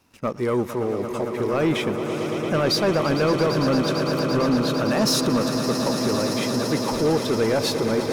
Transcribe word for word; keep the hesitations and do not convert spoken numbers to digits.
not the overall population. And I say that I know government runs an estimate of the population. Every quarter they estimate